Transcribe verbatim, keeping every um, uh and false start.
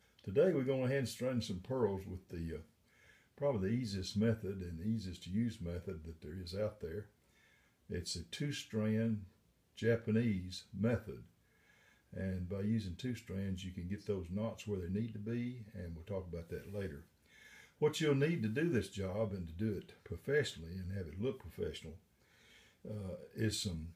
Today we're going ahead and strand some pearls with the uh, probably the easiest method and the easiest to use method that there is out there. It's a two-strand Japanese method, and by using two strands you can get those knots where they need to be, and we'll talk about that later. What you'll need to do this job and to do it professionally and have it look professional uh, is some